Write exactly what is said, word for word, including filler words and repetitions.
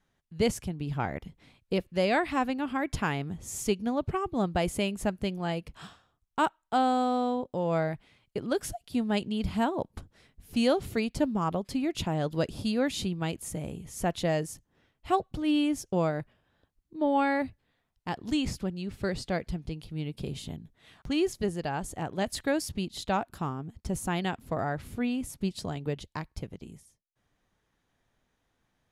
This can be hard. If they are having a hard time, signal a problem by saying something like, uh-oh, or it looks like you might need help. Feel free to model to your child what he or she might say, such as, help please, or more, at least when you first start attempting communication. Please visit us at lets grow speech dot com to sign up for our free speech language activities.